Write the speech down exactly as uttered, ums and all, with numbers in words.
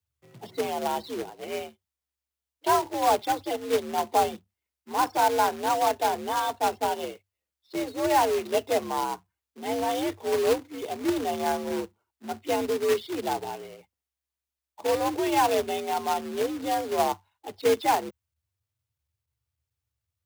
အစဉ်အလာရှိပါတယ်။၁၉၆၂နောက်ပိုင်းမဆာလာနဝတနာဖာစားတဲ့စစ်ဆိုးရတွေလက်ထက်မှာနိုင်ငံရေးခိုလုံးပြီးအမိနိုင်ငံကိုမပြန်သူတွေရှိလာပါတယ်။ခိုလုံးခွင့်ရတဲ့နိုင်ငံမှာငြိမ်းချမ်းစွာအခြေချ